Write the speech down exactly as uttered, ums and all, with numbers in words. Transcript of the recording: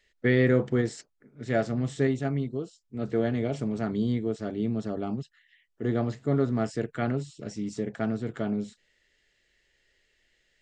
Pero pues, o sea, somos seis amigos, no te voy a negar, somos amigos, salimos, hablamos, pero digamos que con los más cercanos, así cercanos, cercanos,